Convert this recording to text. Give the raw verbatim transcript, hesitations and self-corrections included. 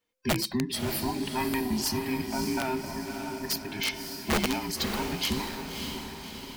These groups were formed by members of the Unmanned Expedition, who announced a connection.